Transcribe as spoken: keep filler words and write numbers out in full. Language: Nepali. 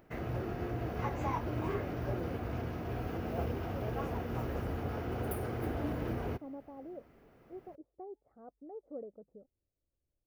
समताले एउटा स्थायी छाप नै छोडेको थियो।